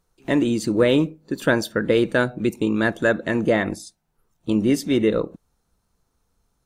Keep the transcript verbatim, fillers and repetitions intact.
and easy way to transfer data between MATLAB and GAMS. In this video,